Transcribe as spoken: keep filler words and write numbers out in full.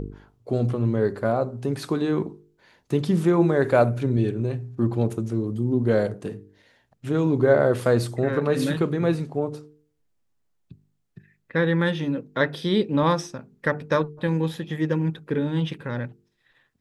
compra no mercado, tem que escolher, o- tem que ver o mercado primeiro, né? Por conta do, do lugar até. Vê o lugar, faz compra, Cara, mas fica bem imagina. mais em conta. Cara, imagina. Aqui, nossa, capital tem um custo de vida muito grande, cara.